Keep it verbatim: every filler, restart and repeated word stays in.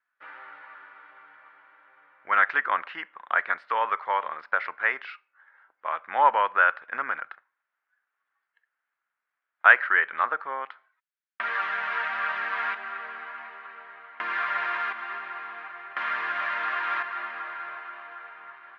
When I click on Keep, I can store the code on a special page, but more about that in a minute. I create another code.